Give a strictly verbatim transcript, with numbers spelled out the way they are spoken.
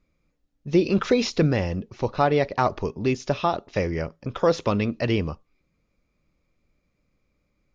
The increased demand for cardiac output leads to heart failure and corresponding edema.